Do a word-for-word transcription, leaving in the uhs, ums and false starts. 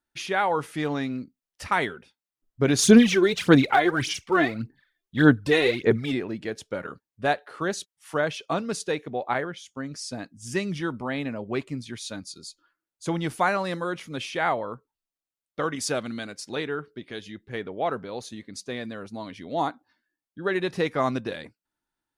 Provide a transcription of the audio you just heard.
shower feeling tired. But as soon as you reach for the Irish Spring, your day immediately gets better. That crisp, fresh, unmistakable Irish Spring scent zings your brain and awakens your senses. So when you finally emerge from the shower, thirty-seven minutes later, because you pay the water bill so you can stay in there as long as you want, you're ready to take on the day.